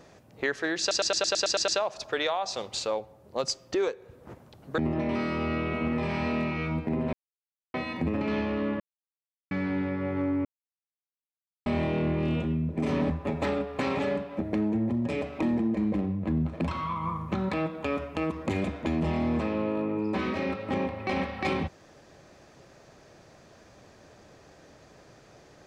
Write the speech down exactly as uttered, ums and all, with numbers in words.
hear for yourself. It's pretty awesome. So let's do it.